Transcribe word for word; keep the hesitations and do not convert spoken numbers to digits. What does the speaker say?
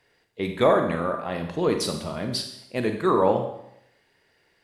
A gardener I employed sometimes, and a girl